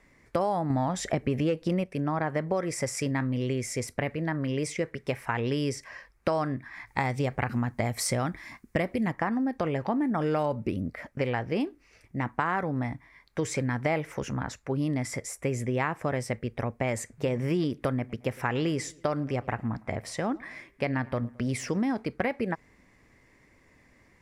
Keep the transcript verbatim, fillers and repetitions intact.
Το όμως, επειδή εκείνη την ώρα δεν μπορείς εσύ να μιλήσεις, πρέπει να μιλήσει ο επικεφαλής των ε, διαπραγματεύσεων, πρέπει να κάνουμε το λεγόμενο lobbying, δηλαδή να πάρουμε τους συναδέλφους μας που είναι στις διάφορες επιτροπές και δει τον επικεφαλής των διαπραγματεύσεων και να τον πείσουμε ότι πρέπει να